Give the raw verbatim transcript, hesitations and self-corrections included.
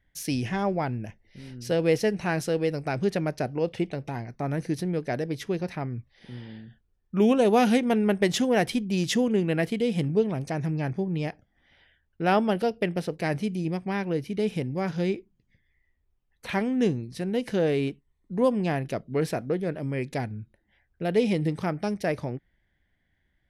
สี่ห้า วันน่ะเซอร์เวย์เส้นทางเซอร์เวย์ต่างๆเพื่อจะมาจัดโรดทริปต่างๆตอนนั้นคือฉันมีโอกาสได้ไปช่วยเขาทำรู้เลยว่าเฮ้ยมันมันเป็นช่วงเวลาที่ดีช่วงนึงเลยนะที่ได้เห็นเบื้องหลังการทำงานพวกเนี้ยแล้วมันก็เป็นประสบการณ์ที่ดีมากๆเลยที่ได้เห็นว่าเฮ้ยครั้งหนึ่งฉันได้เคยร่วมงานกับบริษัทรถยนต์อเมริกันและได้เห็นถึงความตั้งใจของ